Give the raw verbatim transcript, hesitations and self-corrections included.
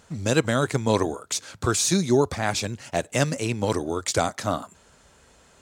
Mid-America Motorworks. Pursue your passion at M A motorworks dot com.